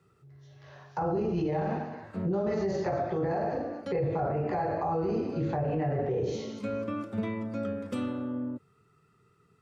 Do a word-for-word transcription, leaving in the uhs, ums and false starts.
Avui dia només és capturat per fabricar oli i farina de peix.